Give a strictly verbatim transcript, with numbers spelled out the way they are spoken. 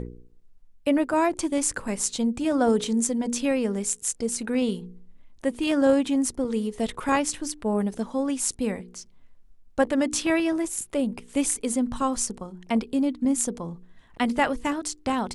In regard to this question, theologians and materialists disagree. The theologians believe that Christ was born of the Holy Spirit, but the materialists think this is impossible and inadmissible, and that without doubt